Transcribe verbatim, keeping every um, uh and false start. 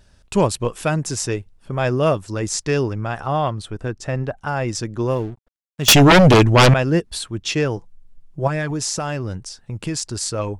'Twas but fantasy, for my love lay still in my arms with her tender eyes aglow, and she wondered why my lips were chill, why I was silent and kissed her so.